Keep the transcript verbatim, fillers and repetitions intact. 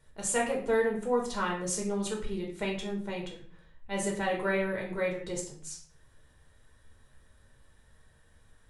A second, third, and fourth time the signal was repeated, fainter and fainter, as if at a greater and greater distance.